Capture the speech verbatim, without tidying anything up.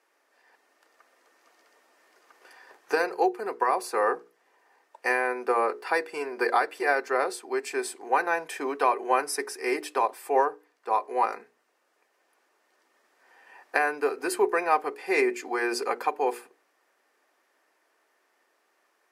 Then open a browser and uh, type in the I P address, which is one ninety-two dot one sixty-eight dot four dot one. And uh, this will bring up a page with a couple of